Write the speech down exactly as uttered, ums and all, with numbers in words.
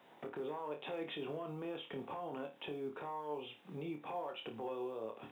because all it takes is one missed component to cause new parts to blow up.